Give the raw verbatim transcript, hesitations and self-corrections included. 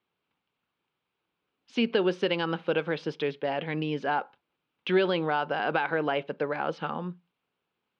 Sita was sitting on the foot of her sister's bed, her knees up, drilling Radha about her life at the Rao's home.